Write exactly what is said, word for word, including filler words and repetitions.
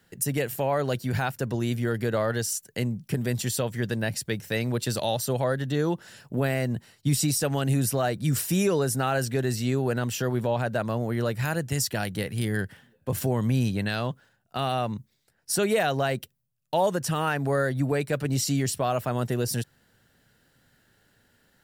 to get far, like you have to believe you're a good artist and convince yourself you're the next big thing, which is also hard to do when you see someone who's like, you feel is not as good as you. And I'm sure we've all had that moment where you're like, how did this guy get here before me? You know? Um, so yeah, like all the time where you wake up and you see your Spotify monthly listeners